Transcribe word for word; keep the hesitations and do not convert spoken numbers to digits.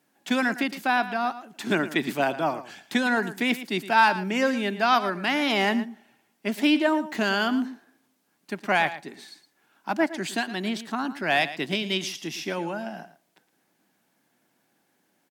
two hundred fifty-five dollars, two hundred fifty-five dollars, two hundred fifty-five million dollars man, if he don't come to practice, I bet there's something in his contract that he needs to show up.